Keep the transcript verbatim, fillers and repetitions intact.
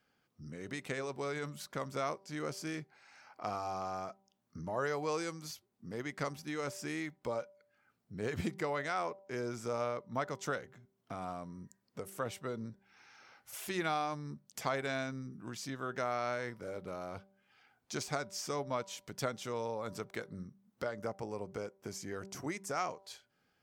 Maybe Caleb Williams comes out to U S C. Uh, Mario Williams maybe comes to U S C, but maybe going out is uh, Michael Trigg, um, the freshman phenom, tight end, receiver guy that uh, just had so much potential, ends up getting banged up a little bit this year. Tweets out